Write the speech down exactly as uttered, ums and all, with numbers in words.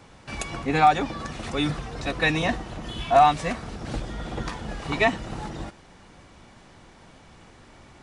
इधर आ जाओ, कोई चक्कर नहीं है, आराम से, ठीक है।